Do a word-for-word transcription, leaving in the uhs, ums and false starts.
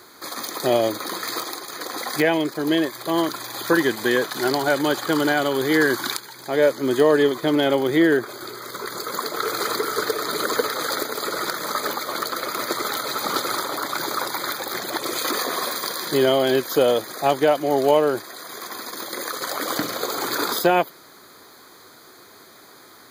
uh, gallon per minute pump. It's a pretty good bit. I don't have much coming out over here. I got the majority of it coming out over here. You know, and it's uh, I've got more water. South